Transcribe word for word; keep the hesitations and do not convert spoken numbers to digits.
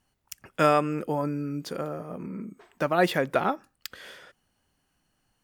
Ähm, und ähm, da war ich halt da.